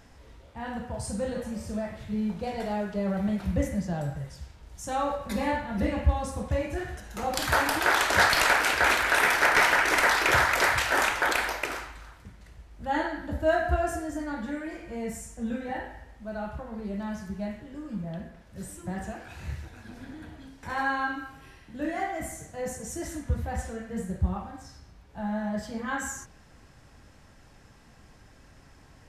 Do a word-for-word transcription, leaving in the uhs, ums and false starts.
and the possibilities to actually get it out there and make a business out of it. So again, a big applause for Peter. Welcome, Peter. Then the third person is in our jury is Luyen, but I'll probably announce it again. Luyen is better. um, Luyen is, is assistant professor in this department. Uh, she has